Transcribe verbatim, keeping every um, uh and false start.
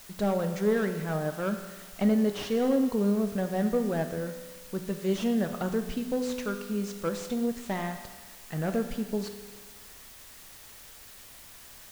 Dull and dreary, however, and in the chill and gloom of November weather, with the vision of other people's turkeys bursting with fat and other people's